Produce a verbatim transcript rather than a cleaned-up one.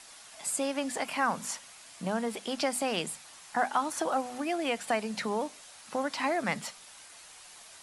Savings accounts, known as H S As, are also a really exciting tool for retirement.